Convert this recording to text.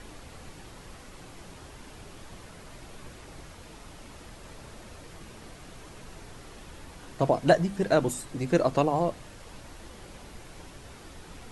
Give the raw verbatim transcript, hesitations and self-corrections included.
طبعا لا، دي فرقه، بص دي فرقه طالعه.